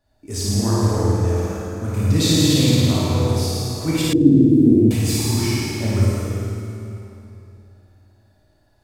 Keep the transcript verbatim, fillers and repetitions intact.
is more important than ever. When conditions change without notice, quick change is crucial and